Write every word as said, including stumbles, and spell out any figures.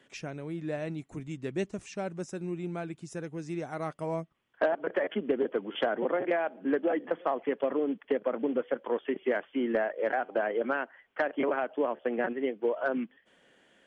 کشانەوەی لایەنی کوردی دەبێتە فشار بەسەر نورین مالکی سەرۆک وەزیری عێراقەوە؟ بەتاکید دەبێتە گوشار و ڕەنگە لە دوای دە ساڵ تێپەڕون تێپەڕبوون بەسەر پرۆسەی سیاسی لە عێراقدا ئێمە کاتی ئەوە هاتووە هەڵسەنگاندنێک بۆ ئەم